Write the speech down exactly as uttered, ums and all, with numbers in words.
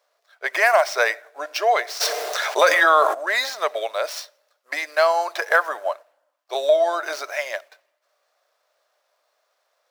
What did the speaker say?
Again, I say, rejoice. Let your reasonableness be known to everyone. The Lord is at hand.